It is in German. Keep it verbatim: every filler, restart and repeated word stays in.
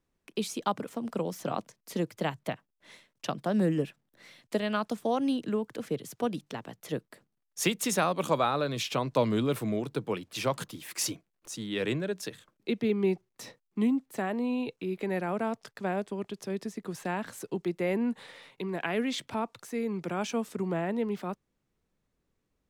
ist sie aber vom Grossrat zurückgetreten. Chantal Müller. Der Renato Forni schaut auf ihr Politleben zurück. Seit sie selber wählen kann, ist Chantal Müller vom Ort politisch aktiv. Sie erinnert sich. Ich bin mit neunzehn in Generalrat gewählt worden, zweitausendsechs, und war dann in einem Irish Pub in Brașov, Rumänien. Mein Vater